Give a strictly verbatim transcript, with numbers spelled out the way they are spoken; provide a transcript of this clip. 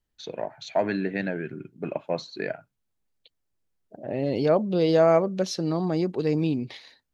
بصراحة أصحابي اللي هنا بال- بالأخص يعني. آه، يا رب يا رب بس ان هم يبقوا دايمين.